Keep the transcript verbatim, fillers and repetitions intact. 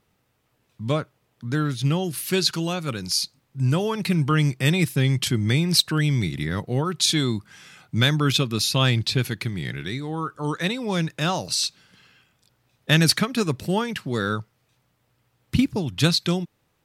But there's no physical evidence. No one can bring anything to mainstream media or to members of the scientific community or, or anyone else. And it's come to the point where people just don't